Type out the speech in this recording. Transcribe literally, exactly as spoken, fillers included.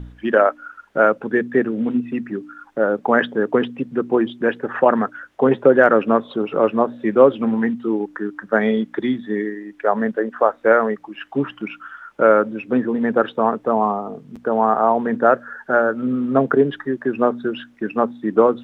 vir a, a poder ter o município uh, com, esta, com este tipo de apoios, desta forma, com este olhar aos nossos, aos nossos idosos, no momento que, que vem crise e que aumenta a inflação e que os custos Uh, dos bens alimentares estão, estão, a, estão a aumentar, uh, não queremos que, que, os nossos, que os nossos idosos